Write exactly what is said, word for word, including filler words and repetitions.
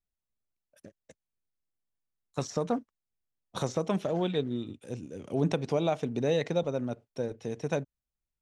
خاصة خاصة في أول ال... ال... وأنت بتولع في البداية كده، بدل ما ت... ت- تتعب